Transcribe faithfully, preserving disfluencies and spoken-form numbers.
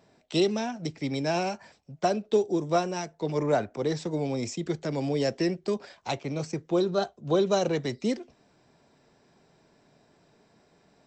quema discriminada, tanto urbana como rural. Por eso, como municipio, estamos muy atentos a que no se vuelva, vuelva a repetir